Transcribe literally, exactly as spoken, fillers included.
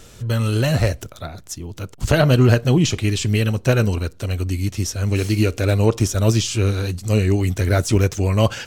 Ebben lehet ráció. Tehát felmerülhetne úgy is a kérdés, hogy miért nem a Telenor vette meg a Digit, hiszen, vagy a Digi a Telenort, hiszen az is egy nagyon jó integráció lett volna,